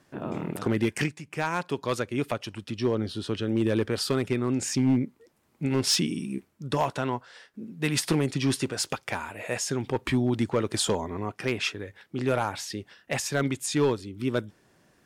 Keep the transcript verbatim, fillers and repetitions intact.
uh, come dire, criticato, cosa che io faccio tutti i giorni su social media, le persone che non si non si dotano degli strumenti giusti per spaccare, essere un po' più di quello che sono, no? Crescere, migliorarsi, essere ambiziosi, viva